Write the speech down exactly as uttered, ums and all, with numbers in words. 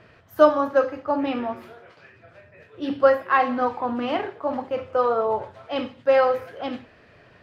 somos lo que comemos. Y pues al no comer, como que todo empeos, em,